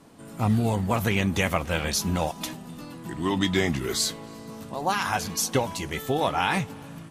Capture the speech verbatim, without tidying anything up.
A more worthy endeavour there is not. It will be dangerous. Well, that hasn't stopped you before, eh?